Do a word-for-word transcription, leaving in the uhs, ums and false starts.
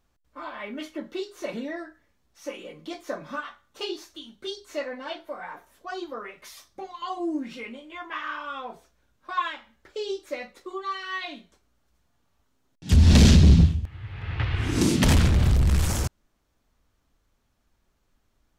Hi, Mister Pizza here, saying get some hot, tasty pizza tonight for a flavor explosion in your mouth. Hot pizza tonight.